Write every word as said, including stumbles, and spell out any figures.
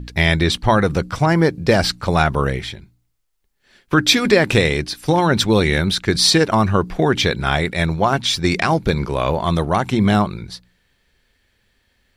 and is part of the Climate Desk collaboration. For two decades, Florence Williams could sit on her porch at night and watch the alpenglow on the Rocky Mountains.